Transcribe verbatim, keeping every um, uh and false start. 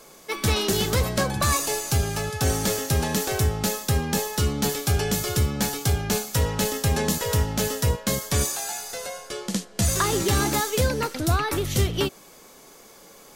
А я давлю на клавиши и